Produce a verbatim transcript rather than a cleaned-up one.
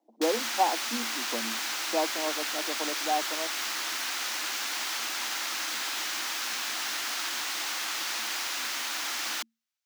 داریم تأکید میکنیم. در کنار قسمت خلاصه درسمون